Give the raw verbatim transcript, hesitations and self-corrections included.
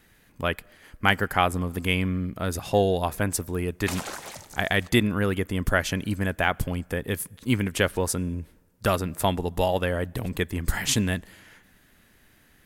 like microcosm of the game as a whole offensively, it didn't. I, I didn't really get the impression, even at that point, that if even if Jeff Wilson doesn't fumble the ball there, I don't get the impression that